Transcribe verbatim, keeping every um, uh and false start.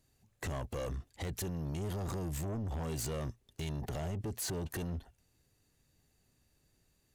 Körper hätten mehrere Wohnhäuser in drei Bezirken